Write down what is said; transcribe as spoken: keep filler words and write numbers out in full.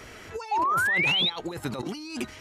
Way more fun to hang out with in the league